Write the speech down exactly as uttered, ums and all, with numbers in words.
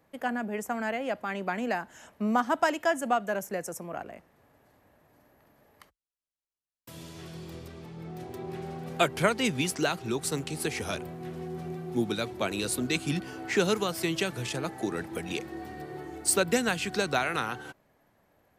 नागरिकांना भेडसावणाऱ्या या पाणी बाणीला महापालिका जबाबदार असल्याचं समोर आलंय। अठरा ते वीस लाख लोकसंख्येचं शहर, मुबलक पाणी असून देखील शहरवासियांच्या घशाला कोरड पडली आहे। सध्या नाशिकला दारणा